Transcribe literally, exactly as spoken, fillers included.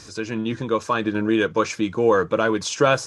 decision. You can go find it and read it at Bush v. Gore, but I would stress